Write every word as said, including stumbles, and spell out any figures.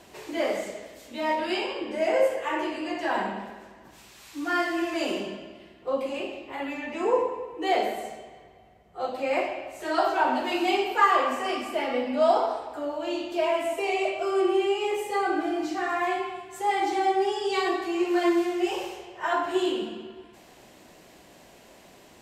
this. We are doing this and taking a turn. मन में. Okay, and we will do this. Okay, so from the beginning, five, six, seven, go. कोई कैसे उन्हें समझाए सजनिया के मन में अभी.